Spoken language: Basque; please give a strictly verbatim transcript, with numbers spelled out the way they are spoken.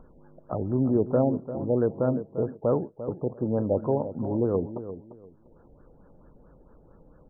Aldundietan, udaletan, ez dau etorkinendako bulegoik.